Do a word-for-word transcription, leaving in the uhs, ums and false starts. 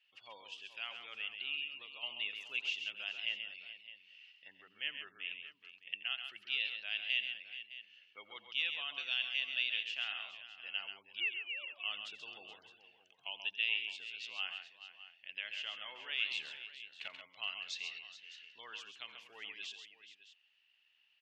of hosts, if thou wilt indeed look on the affliction of thine handmaid, and remember me, and not forget thine handmaid, but wilt give unto thine handmaid a child, then I will give unto the Lord all the days of his life, and there shall no razor come upon his head. Lord, as we come before you this